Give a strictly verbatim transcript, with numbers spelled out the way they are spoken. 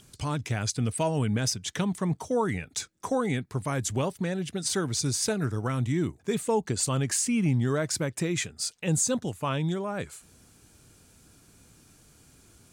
Podcast and the following message come from Corient. Corient provides wealth management services centered around you. They focus on exceeding your expectations and simplifying your life.